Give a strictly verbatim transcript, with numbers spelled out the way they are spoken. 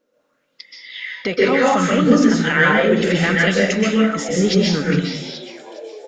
Der Kauf von Bundesanleihen über die Finanzagenturen ist nicht möglich.